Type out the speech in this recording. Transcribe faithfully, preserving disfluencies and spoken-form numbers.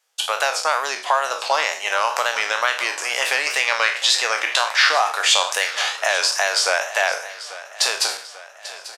But that's not really part of the plan, you know. But I mean, there might be, if anything, I might just get like a dump truck or something as as that that to to